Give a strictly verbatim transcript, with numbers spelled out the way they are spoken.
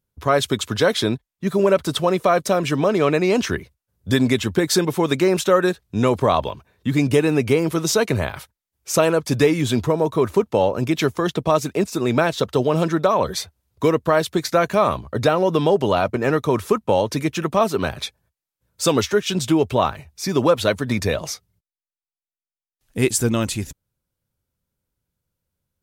PrizePicks projection, you can win up to twenty-five times your money on any entry. Didn't get your picks in before the game started? No problem. You can get in the game for the second half. Sign up today using promo code FOOTBALL and get your first deposit instantly matched up to one hundred dollars. Go to prize picks dot com or download the mobile app and enter code FOOTBALL to get your deposit match. Some restrictions do apply. See the website for details. It's the ninetieth